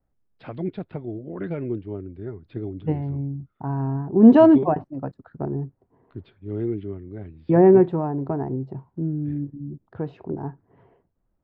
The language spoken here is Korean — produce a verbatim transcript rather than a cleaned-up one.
자동차 타고 오래 가는 건 좋아하는데요. 제가 운전해서. 네. 아, 운전을 그리고 좋아하시는 거죠, 그거는. 그렇죠. 여행을 좋아하는 건 아니죠. 여행을 좋아하는 건 아니죠. 네. 음, 그러시구나.